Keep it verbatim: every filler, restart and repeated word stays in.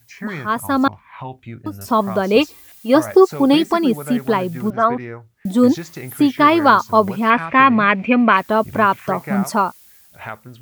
भाषामा शब्दले यस्तो कुनै पनि सिपलाई बुझाउँछ जुन सिकाइ वा अभ्यासका माध्यमबाट प्राप्त हुन्छ।